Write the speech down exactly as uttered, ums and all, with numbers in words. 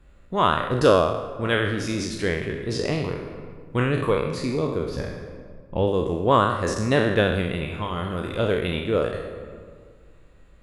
Why, a dog, whenever he sees a stranger, is angry. When an acquaintance, he welcomes him, although the one has never done him any harm nor the other any good.